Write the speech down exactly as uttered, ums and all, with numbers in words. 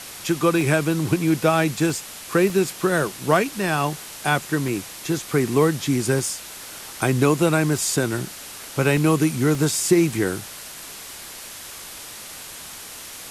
to go to heaven when you die, just pray this prayer right now after me. Just pray, Lord Jesus, I know that I'm a sinner, but I know that you're the Savior